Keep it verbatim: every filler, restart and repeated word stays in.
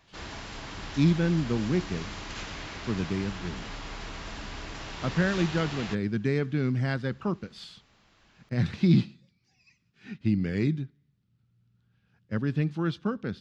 even the wicked for the day of doom. Apparently, Judgment Day, the day of doom, has a purpose. And he, he made everything for his purpose.